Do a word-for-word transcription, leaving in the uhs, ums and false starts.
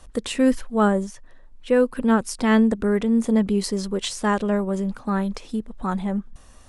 The truth was, Joe could not stand the burdens and abuses which Sadler was inclined to heap upon him.